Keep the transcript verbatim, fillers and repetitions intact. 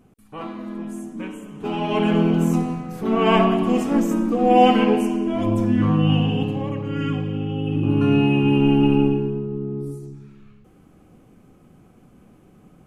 Factus est Dominus, factus est Dominus, atiutor meus.